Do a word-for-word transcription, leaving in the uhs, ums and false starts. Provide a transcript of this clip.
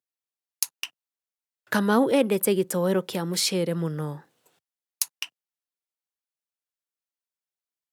Kamau endete gĩtowero kĩa mũcere mũno.